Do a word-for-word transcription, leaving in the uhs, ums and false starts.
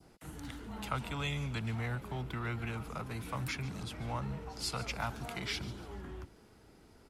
Calculating the numerical derivative of a function is one such application.